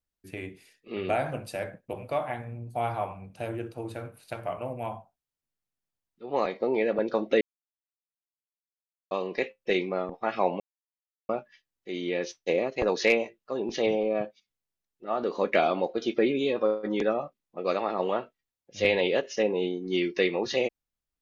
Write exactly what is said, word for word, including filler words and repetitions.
thì Ừ, bán mình sẽ cũng có ăn hoa hồng theo doanh thu sản, sản phẩm đúng không? đúng rồi, có nghĩa là bên công ty còn cái tiền mà hoa hồng á, thì ờ, sẽ theo đầu xe, có những xe nó được hỗ trợ một cái chi phí bao nhiêu đó mà gọi là hoa hồng á, Ừ. xe này ít xe này nhiều tùy mẫu xe.